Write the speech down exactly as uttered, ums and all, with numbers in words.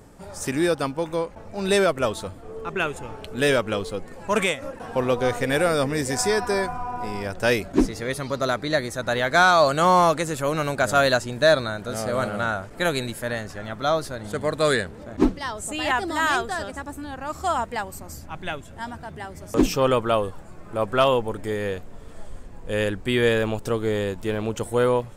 Silbido tampoco. Un leve aplauso. Aplauso. Leve aplauso. ¿Por qué? Por lo que generó en el dos mil diecisiete y hasta ahí. Si se hubiesen puesto la pila quizá estaría acá o no, qué sé yo, uno nunca no. sabe las internas, entonces no, bueno, no, no. nada. Creo que indiferencia, ni aplauso ni... Se portó bien. Sí. Aplausos. Sí, Para aplausos. Este momento que está pasando el rojo, aplausos. Aplausos. Nada más que aplausos. Yo lo aplaudo. Lo aplaudo porque el pibe demostró que tiene mucho juego,